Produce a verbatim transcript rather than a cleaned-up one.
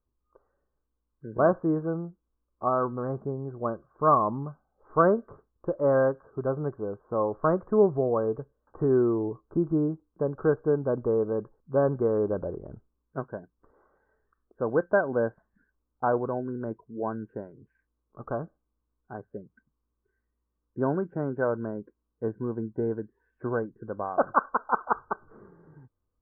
Mm-hmm. Last season, our rankings went from Frank to Eric, who doesn't exist. So Frank to Avoid, to Kiki, then Kristen, then David, then Gary, then Betty Ann. Okay. So with that list, I would only make one change. Okay. I think. The only change I would make is moving David straight to the bottom.